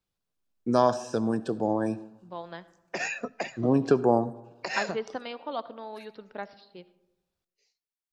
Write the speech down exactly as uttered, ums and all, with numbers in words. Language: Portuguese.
Nossa, muito bom, hein? Bom, né? Muito bom. Às vezes também eu coloco no YouTube pra assistir.